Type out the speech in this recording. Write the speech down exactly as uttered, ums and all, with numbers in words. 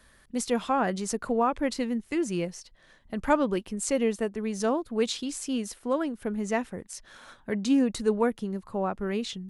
Mister Hodge is a cooperative enthusiast and probably considers that the result which he sees flowing from his efforts are due to the working of cooperation.